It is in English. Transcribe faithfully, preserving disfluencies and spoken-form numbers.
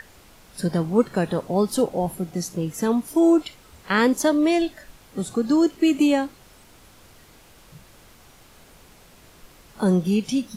So the woodcutter also offered the snake some food and some milk. उसको दूध भी दिया. अंगीठी